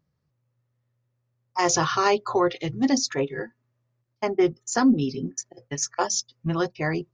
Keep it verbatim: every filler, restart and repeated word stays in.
As a High Court administrator, attended some meetings that discussed military